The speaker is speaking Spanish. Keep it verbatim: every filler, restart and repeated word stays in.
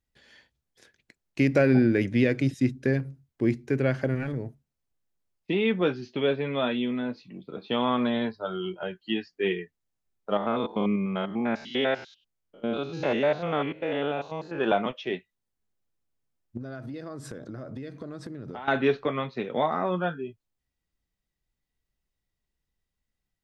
¿Qué tal el día que hiciste? ¿Pudiste trabajar en algo? Sí, pues estuve haciendo ahí unas ilustraciones, al, aquí este, trabajando con algunas guías. Entonces allá son ahorita ya las once de la noche. A las diez once, las diez con once minutos. Ah, diez con once. ¡Wow, órale!